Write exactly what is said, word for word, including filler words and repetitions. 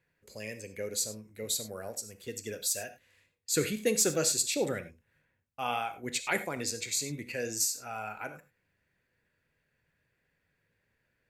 plans and go to some go somewhere else, and the kids get upset. So he thinks of us as children, uh, which I find is interesting because uh, I don't.